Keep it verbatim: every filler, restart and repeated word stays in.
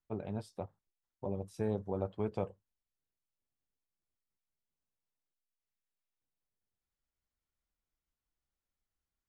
ولا انستا ولا واتساب ولا تويتر؟